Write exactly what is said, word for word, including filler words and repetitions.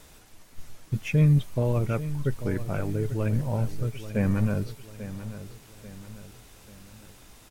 The chains followed up quickly by labelling all such salmon as